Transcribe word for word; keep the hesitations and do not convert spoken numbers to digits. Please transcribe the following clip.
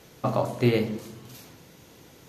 Có tiền